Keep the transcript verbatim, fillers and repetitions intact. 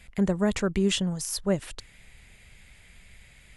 and the retribution was swift.